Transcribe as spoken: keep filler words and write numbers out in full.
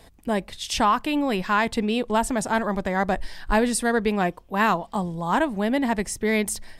like shockingly high to me. Last time I saw, I don't remember what they are, but I just remember being like, wow, a lot of women have experienced